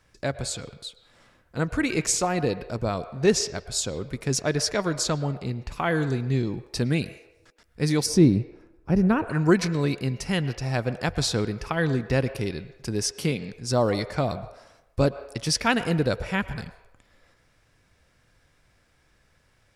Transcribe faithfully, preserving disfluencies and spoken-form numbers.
episodes. And I'm pretty excited about this episode because I discovered someone entirely new to me. As you'll see, I did not originally intend to have an episode entirely dedicated to this king, Zara Yaqub, but it just kind of ended up happening.